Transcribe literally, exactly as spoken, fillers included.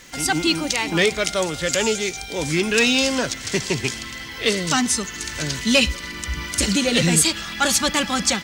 सब ठीक हो जाएगा। नहीं करता हूँ सेठानी जी, वो गिन रही है ना। पाँच सौ ले, जल्दी ले ले पैसे और अस्पताल पहुँच जा।